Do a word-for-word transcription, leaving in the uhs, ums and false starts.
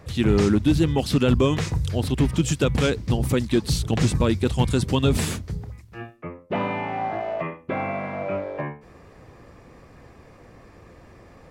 qui est le, le deuxième morceau de l'album. On se retrouve tout de suite après dans Fine Cuts, Campus Paris quatre-vingt-treize point neuf.